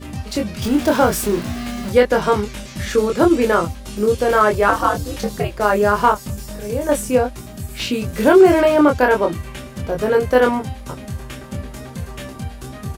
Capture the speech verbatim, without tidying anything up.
किञ्चित् भीतः अस्मि, यतहं शोधं विना नूतनायाः द्विचक्रिकायाः क्रयणस्य शीघ्रं निर्णयम् अकरवम्। तदनन्तरं